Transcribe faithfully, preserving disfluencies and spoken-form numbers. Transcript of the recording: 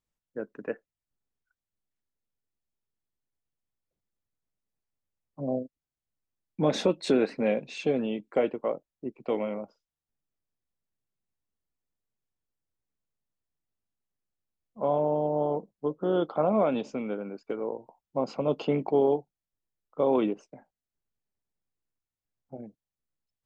やってて。あの、まあ、しょっちゅうですね。週にいっかいとか行くと思います。ああ、僕、神奈川に住んでるんですけど、まあ、その近郊が多いですね。はい。